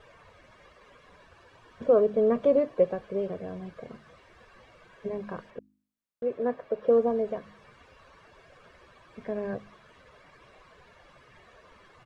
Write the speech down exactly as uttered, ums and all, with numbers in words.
そう、別に泣けるって歌ってる映画ではないから。なんか、泣くと興ざめじゃん。だから、